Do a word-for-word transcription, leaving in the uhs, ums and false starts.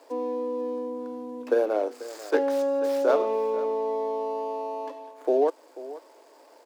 Then a six, seven, four.